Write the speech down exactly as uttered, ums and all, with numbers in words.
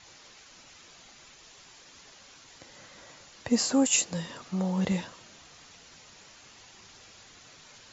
песочное море